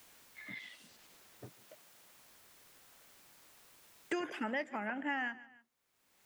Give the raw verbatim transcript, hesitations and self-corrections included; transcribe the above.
就躺在床上看。